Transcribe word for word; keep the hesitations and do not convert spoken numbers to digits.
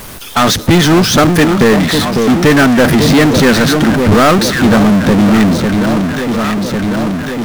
Els pisos s'han fet vells i tenen deficiències estructurals i de manteniment.